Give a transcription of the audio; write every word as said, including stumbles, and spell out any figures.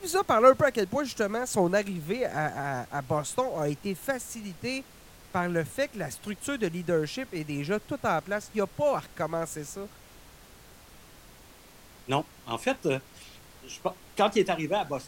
nous a parlé un peu à quel point, justement, son arrivée à, à, à Boston a été facilitée par le fait que la structure de leadership est déjà toute en place. Il n'y a pas à recommencer ça. Non. En fait, euh, je, quand il est arrivé à Boston,